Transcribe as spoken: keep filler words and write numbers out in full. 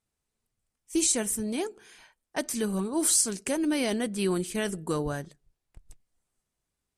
Ticert-nni ad telhu i ufṣel kan ma yerna-d yiwen kra deg wawal.